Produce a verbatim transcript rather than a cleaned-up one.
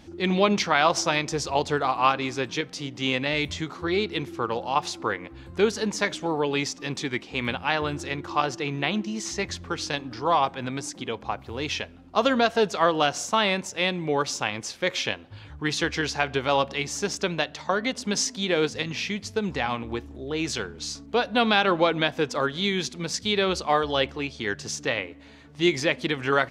In one trial, scientists altered Aades aegypti D N A to create infertile offspring. Those insects were released into the Cayman Islands and caused a ninety-six percent drop in the mosquito population. Other methods are less science and more science fiction. Researchers have developed a system that targets mosquitoes and shoots them down with lasers. But no matter what methods are used, mosquitoes are likely here to stay. The executive director